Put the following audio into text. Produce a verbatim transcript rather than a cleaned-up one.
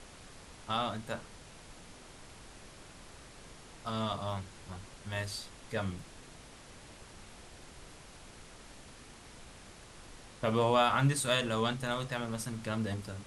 اه انت. اه اه اه ماشي كمل. طب هو عندي سؤال، لو انت ناوي تعمل مثلا الكلام ده امتى؟